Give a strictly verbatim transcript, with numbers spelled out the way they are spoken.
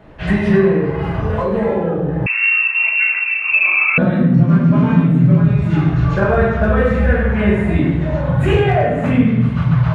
Давай, давай считаем вместе. Десять!